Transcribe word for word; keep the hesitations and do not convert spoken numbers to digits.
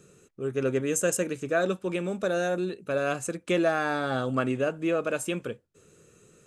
Porque lo que piensa es sacrificar a los Pokémon para darle, para hacer que la humanidad viva para siempre.